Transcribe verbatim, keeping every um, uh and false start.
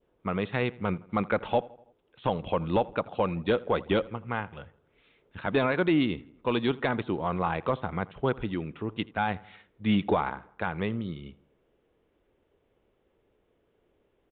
มันไม่ใช่มันมันกระทบส่งผลลบกับคนเยอะกว่าเยอะมากๆเลยนะครับอย่างไรก็ดีกลยุทธ์การไปสู่ออนไลน์ก็สามารถช่วยพยุงธุรกิจได้ดีกว่าการไม่มี